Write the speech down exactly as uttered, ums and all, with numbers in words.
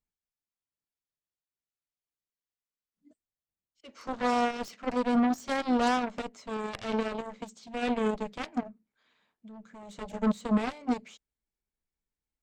C'est pour, heu, c'est pour l'événementiel. Là, en fait, heu, elle est allée au festival, heu, de Cannes, donc heu, ça dure une semaine et puis